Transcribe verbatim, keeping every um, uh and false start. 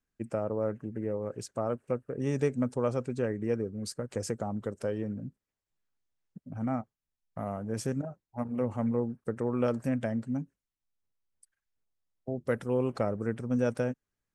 ये तार वार टूट गया होगा स्पार्क प्लग। ये देख मैं थोड़ा सा तुझे आइडिया दे दूँ इसका कैसे काम करता है ये नहीं, है ना। हाँ जैसे ना हम लोग हम लोग पेट्रोल डालते हैं टैंक में, वो पेट्रोल कार्बोरेटर में जाता है,